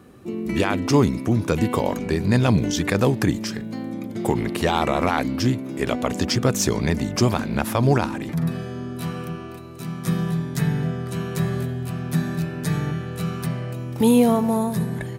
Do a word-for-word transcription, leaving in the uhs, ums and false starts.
Viaggio in punta di corde nella musica d'autrice, con Chiara Raggi e la partecipazione di Giovanna Famulari. Mio amore,